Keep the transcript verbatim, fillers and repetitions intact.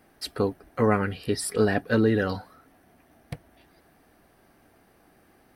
Spoke around his lap a little.